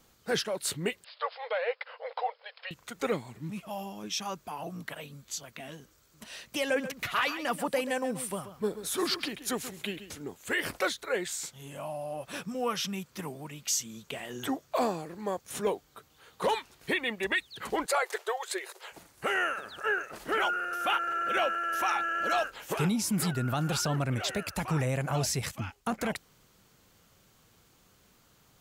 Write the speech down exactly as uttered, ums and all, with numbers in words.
Er steht mitten auf dem Weg und kommt nicht weiter den Arm. Ja, ist halt Baumgrenze, gell? Die lassen keiner von denen rauf. Sonst gibt's auf dem Gipfel noch Fichtenstress. Ja, musst nicht traurig sein, gell? Du armer Pflock. Komm, ich nimm dich mit und zeig dir die Aussicht. Rupfa, rupfa, rupfa. Genießen Sie den Wandersommer mit spektakulären Aussichten. Attraktiv